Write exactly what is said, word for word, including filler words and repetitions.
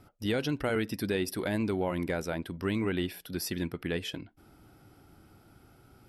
The urgent priority today is to end the war in Gaza and to bring relief to the civilian population.